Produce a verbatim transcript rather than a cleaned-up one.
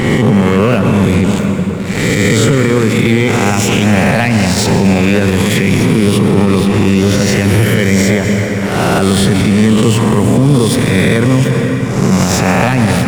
como la mujer. Eso debo decir a las entrañas conmovidas de José y Julio, como los judíos hacían referencia a los sentimientos profundos, eternos, como las entrañas